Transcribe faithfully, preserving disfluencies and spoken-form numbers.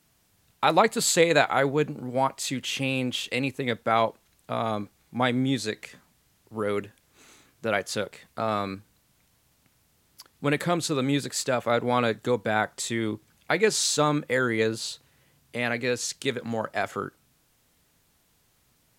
I'd like to say that I wouldn't want to change anything about um, my music road that I took. Um, when it comes to the music stuff, I'd want to go back to, I guess, some areas and I guess give it more effort.